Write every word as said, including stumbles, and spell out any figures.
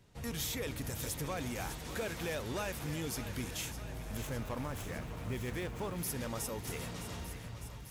Ir šelkite festivalyje Karklė Live Music Beach. Visa informacija w w w taškas forum cinemas taškas lt.